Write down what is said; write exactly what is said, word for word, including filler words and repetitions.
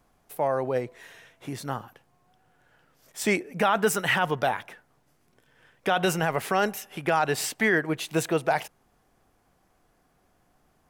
far away. He's not. See, God doesn't have a back. God doesn't have a front. He, God is spirit, which this goes back to